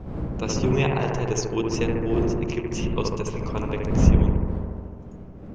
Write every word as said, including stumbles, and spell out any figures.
Das junge Alter des Ozeanbodens ergibt sich aus dessen Konvektion.